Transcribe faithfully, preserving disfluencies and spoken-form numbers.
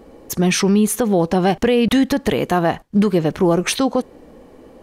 me shumicë të votave prej dy të tretave, duke vepruar kështu